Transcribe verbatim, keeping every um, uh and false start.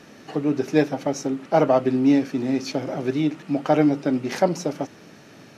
حدود ثلاثة فاصلة أربعة بالمئة في نهاية شهر أبريل مقارنة ب خمسة